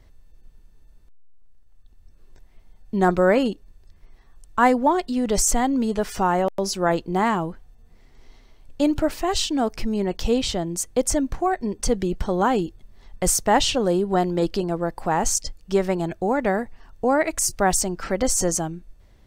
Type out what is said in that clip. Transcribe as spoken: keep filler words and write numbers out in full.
Number eight. I want you to send me the files right now. In professional communications, it's important to be polite, especially when making a request, giving an order, or expressing criticism.